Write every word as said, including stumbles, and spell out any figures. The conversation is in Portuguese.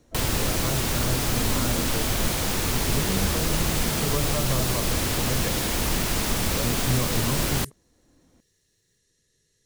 Chegou atrasado lá, pra você ter uma ideia. Então, assim, ó, eu não sei